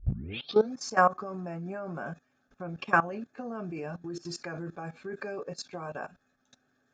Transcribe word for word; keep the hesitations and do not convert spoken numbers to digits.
Quetzalcomanoma from Cali, Colombia was discovered by Fruco Estrada.